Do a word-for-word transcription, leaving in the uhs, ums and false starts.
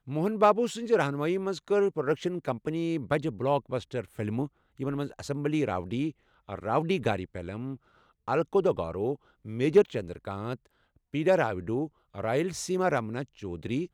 موہن بابو سنٛز رہنُمٲیی منٛز کٔر پروڈکشن کمپنی بجہِ بلاک بسٹر فلمہٕ یِمن منٛز اسمبلی راوڈی، راوڈی گاری پیلم، الکودوگارو، میجر چندرکانت، پیڈارایڈو، رایلسیما رمنا چودھری